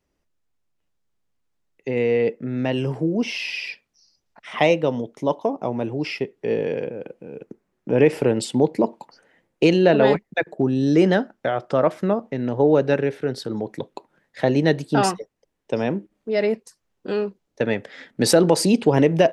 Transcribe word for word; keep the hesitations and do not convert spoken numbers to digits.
آه، ملهوش حاجة مطلقة أو ملهوش ريفرنس مطلق إلا لو تمام. إحنا كلنا اعترفنا إن هو ده الريفرنس المطلق. خلينا أديكي اه، مثال. تمام. يا ريت. امم تمام. مثال بسيط وهنبدأ